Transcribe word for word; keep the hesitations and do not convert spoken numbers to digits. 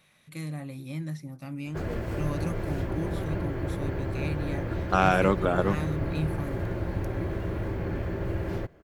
que de la leyenda, sino también los otros concursos, el concurso de pequeña, el Claro, claro. recordado, infantil.